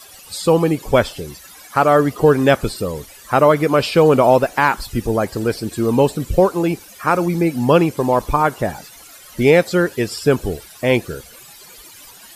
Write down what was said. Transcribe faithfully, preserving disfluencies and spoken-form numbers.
So many questions. How do I record an episode? How do I get my show into all the apps people like to listen to? And most importantly, how do we make money from our podcast? The answer is simple. Anchor.